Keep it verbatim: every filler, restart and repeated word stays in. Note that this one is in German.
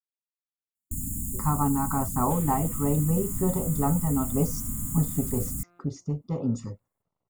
Kawanagasao Light Railway führte entlang der Nordwest- und Südwestküste der Insel.